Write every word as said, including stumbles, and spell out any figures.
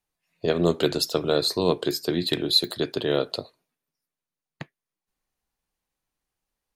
Я вновь предоставляю слово представителю Секретариата.